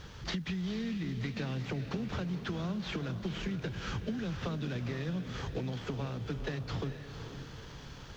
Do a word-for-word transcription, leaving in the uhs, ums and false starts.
Multiplier les déclarations contradictoires sur la poursuite ou la fin de la guerre, on en saura peut-être